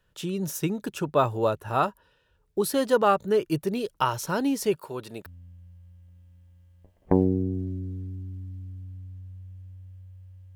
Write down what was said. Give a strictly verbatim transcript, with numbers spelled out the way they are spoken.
चीन सिंक छुपा हुआ था, उसे जब आपने इतनी आसानी से खोज निक